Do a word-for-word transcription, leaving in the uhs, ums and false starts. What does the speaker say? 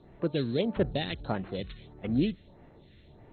For the rent-a-bag concept, a new